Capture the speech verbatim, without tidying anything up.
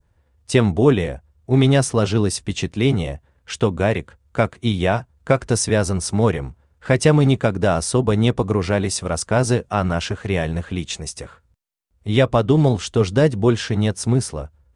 Тем более, у меня сложилось впечатление, что Гарик, как и я, как-то связан с морем, хотя мы никогда особо не погружались в рассказы о наших реальных личностях. Я подумал, что ждать больше нет смысла,